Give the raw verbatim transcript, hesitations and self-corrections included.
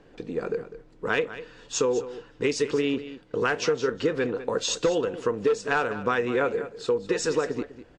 to the other, right? So basically, electrons are given or stolen from this atom by the other. So this is like the